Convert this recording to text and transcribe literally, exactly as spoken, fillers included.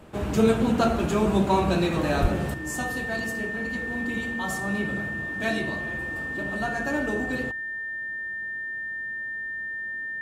जो मैं उन तक पहुँचाऊँ वो काम करने को तैयार हूँ। सबसे पहली स्टेटमेंट कि उनके लिए आसानी बनाए। पहली बात, जब अल्लाह कहता है ना लोगों के लिए